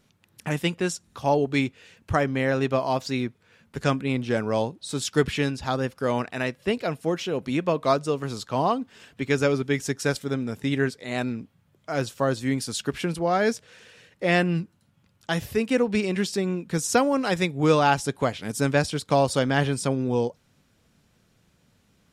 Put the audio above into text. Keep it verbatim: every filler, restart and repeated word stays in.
I think this call will be primarily about obviously the company in general, subscriptions, how they've grown, and I think unfortunately it'll be about Godzilla versus Kong because that was a big success for them in the theaters and as far as viewing subscriptions wise. And I think it'll be interesting because someone I think will ask the question. It's an investor's call, so I imagine someone will